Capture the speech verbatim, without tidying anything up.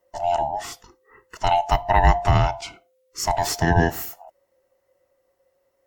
Průrůst, který teprve teď se dostává v